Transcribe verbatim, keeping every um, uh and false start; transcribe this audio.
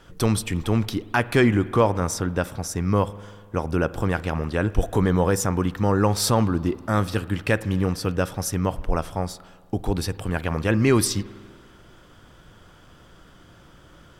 Tombe, c'est une tombe qui accueille le corps d'un soldat français mort lors de la Première Guerre mondiale, pour commémorer symboliquement l'ensemble des un virgule quatre million de soldats français morts pour la France au cours de cette Première Guerre mondiale, mais aussi